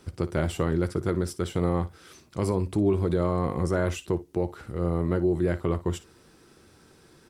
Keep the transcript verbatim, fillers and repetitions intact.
oktatása, illetve természetesen a, azon túl, hogy a, az árstoppok megóvják a lakost.